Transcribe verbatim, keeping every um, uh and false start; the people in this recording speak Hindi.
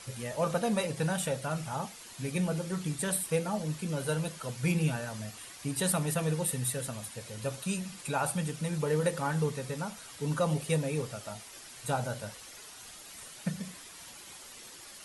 है। और पता है मैं इतना शैतान था, लेकिन मतलब जो टीचर्स थे ना उनकी नज़र में कभी नहीं आया मैं। टीचर्स हमेशा मेरे को सिंसियर समझते थे, जबकि क्लास में जितने भी बड़े बड़े कांड होते थे ना उनका मुखिया मैं ही होता था ज़्यादातर।